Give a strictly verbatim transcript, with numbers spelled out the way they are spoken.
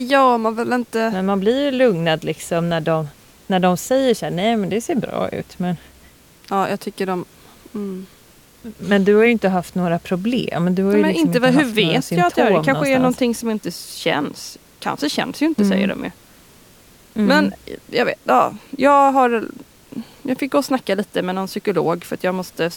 Ja, man vill inte... Men man blir ju lugnad liksom när de, när de säger så här, nej men det ser bra ut. Men... Ja, jag tycker de... Mm. Men du har ju inte haft några problem. Du har ju men liksom inte, inte hur vet jag att jag, det kanske någonstans. Är någonting som inte känns. Cancer känns ju inte, mm. säger de ju. Mm. Men jag vet, ja, jag har... Jag fick gå och snacka lite med någon psykolog för att jag måste